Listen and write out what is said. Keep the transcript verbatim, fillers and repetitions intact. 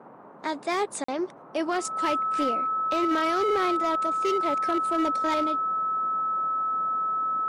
At that time, it was quite clear in my own mind that the thing had come from the planet